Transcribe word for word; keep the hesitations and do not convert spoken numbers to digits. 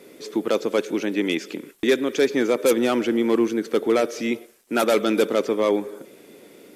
współpracować w Urzędzie Miejskim. Jednocześnie zapewniam, że mimo różnych spekulacji nadal będę pracował